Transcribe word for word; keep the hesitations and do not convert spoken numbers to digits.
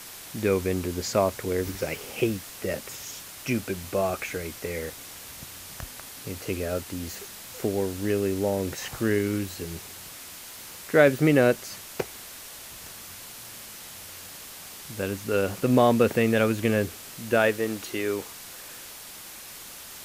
dove into the software because I hate that stupid box right there. You take out these four really long screws and drives me nuts. That is the, the Mamba thing that I was going to dive into